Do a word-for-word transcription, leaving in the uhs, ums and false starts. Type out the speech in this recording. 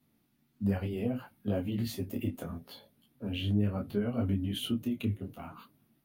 Derrière, la ville s'était éteinte, un générateur avait dû sauter quelque part.